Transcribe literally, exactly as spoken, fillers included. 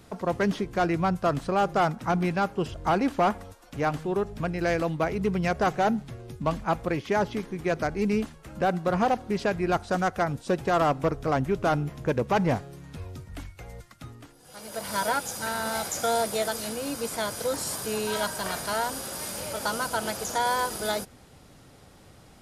Provinsi Kalimantan Selatan Aminatus Alifah yang turut menilai lomba ini menyatakan mengapresiasi kegiatan ini dan berharap bisa dilaksanakan secara berkelanjutan ke depannya. Kami berharap uh, kegiatan ini bisa terus dilaksanakan, pertama karena kita belajar